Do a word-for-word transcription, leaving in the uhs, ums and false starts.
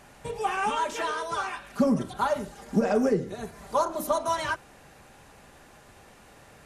ما شاء الله كودي هاي وعوي قرب صدوني